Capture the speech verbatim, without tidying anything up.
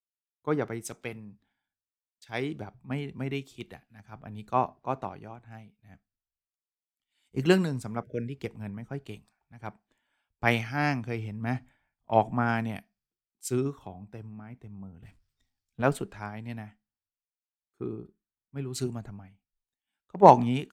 ก็อย่าไปสเปนใช้แบบไม่ไม่ได้คิดอ่ะนะครับอันนี้ก็ก็ต่อยอดให้นะครับอีกเรื่องนึงสำหรับคนที่เก็บเงินไม่ค่อยเก่งนะครับไปห้างเคยเห็นไหมออกมาเนี่ยซื้อของเต็มไม้เต็มมือเลยแล้วสุดท้ายเนี่ยนะคือไม่รู้ซื้อมาทำไมเขาบอกงี้